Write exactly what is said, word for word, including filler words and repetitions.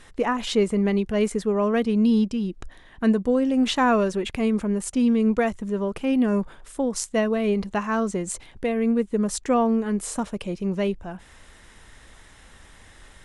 The ashes in many places were already knee-deep, and the boiling showers which came from the steaming breath of the volcano forced their way into the houses, bearing with them a strong and suffocating vapour.